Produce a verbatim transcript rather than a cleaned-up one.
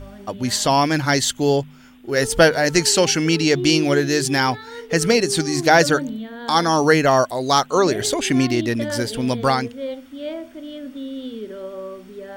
Uh, we saw him in high school. I think social media being what it is now has made it so these guys are on our radar a lot earlier. Social media didn't exist when LeBron